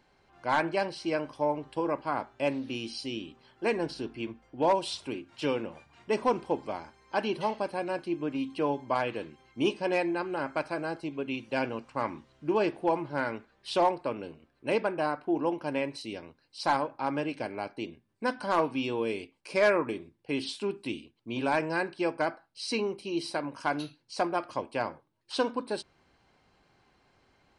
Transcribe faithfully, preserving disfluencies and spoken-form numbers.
การยั่งเสียงของโทรภาพ เอ็น บี ซี และหนังสือพิมพ์ Wall Street Journal ได้ค้นพบว่าอดีตรองประธานาธิบดีโจไบเดนมีคะแนนนำหน้าประธานาธิบดีโดนัลด์ทรัมป์ด้วยความห่างสองต่อหนึ่งในบรรดาผู้ลงคะแนนเสียงชาวอเมริกันลาตินนักข่าว วี โอ เอ Carolyn Pestruti มีรายงานเกี่ยวกับสิ่งที่สำคัญสำหรับเขาเจ้าซึ่งพุทธ